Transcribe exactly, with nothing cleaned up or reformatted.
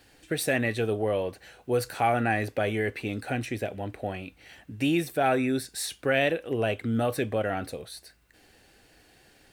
percentage of the world was colonized by European countries at one point. These values spread like melted butter on toast.